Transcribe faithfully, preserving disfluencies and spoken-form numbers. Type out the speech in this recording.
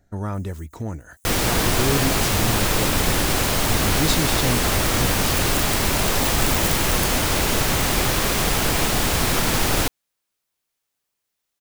around every corner. Stability is more important. When conditions change like this,